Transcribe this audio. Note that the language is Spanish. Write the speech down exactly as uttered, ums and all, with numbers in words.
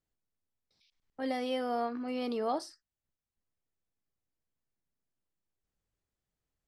Hola Diego, muy bien, ¿y vos?